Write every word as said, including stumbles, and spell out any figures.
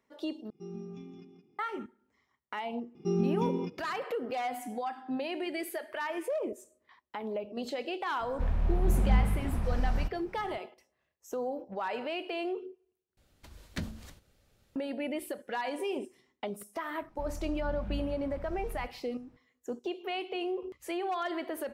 keep time and you try to guess what maybe this surprise is. And let me check it out whose guess is gonna become correct. So why waiting? Maybe this surprise is, and start posting your opinion in the comment section. So keep waiting. See you all with a surprise.